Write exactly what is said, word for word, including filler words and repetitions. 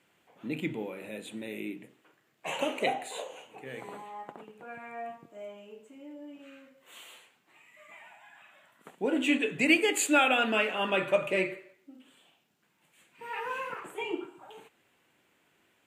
Nicky Boy has made cupcakes. Okay. Happy birthday to you. What did you do? Did he get snot on my on my cupcake?